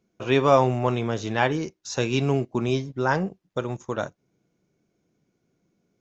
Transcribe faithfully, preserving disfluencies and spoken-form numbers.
Arriba a un món imaginari seguint un conill blanc per un forat.